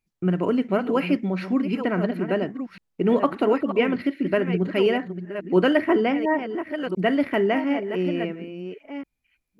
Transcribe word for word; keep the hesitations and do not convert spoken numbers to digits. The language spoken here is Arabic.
ما انا بقول لك مرات واحد مشهور جدا عندنا في البلد ان هو اكتر واحد بيعمل خير في البلد، انت متخيله؟ وده اللي خلاها ده اللي خلاها آه،